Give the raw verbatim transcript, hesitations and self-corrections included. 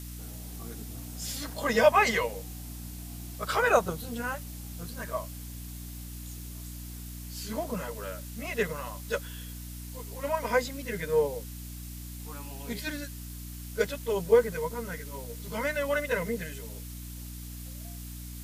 これやばいよ。カメラだったら映るんじゃない？映んないか。すごくないこれ。見えてるかな。じゃあ俺も今配信見てるけど、これも映るがちょっとぼやけて分かんないけど、画面の汚れみたいなのが見えてるでしょ。